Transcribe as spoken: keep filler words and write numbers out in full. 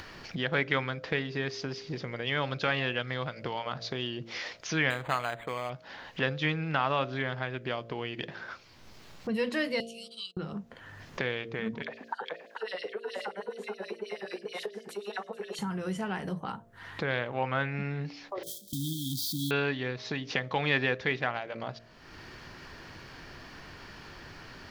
也会给我们推一些实习什么的，因为我们专业的人没有很多嘛，所以资源上来说，人均拿到的资源还是比较多一点。我觉得这一点挺好的。对对对对对，如果想在那边有一点有一点实习经验，或者想留下来的话，对，我们医师也是以前工业界退下来的嘛。